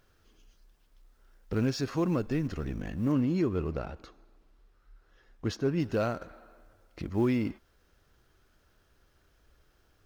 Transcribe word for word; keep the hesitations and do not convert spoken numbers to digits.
prendesse forma dentro di me, non io ve l'ho dato. Questa vita che voi